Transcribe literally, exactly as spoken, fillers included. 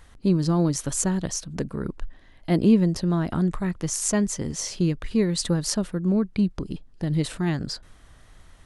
He was always the saddest of the group, and even to my unpracticed senses he appears to have suffered more deeply than his friends.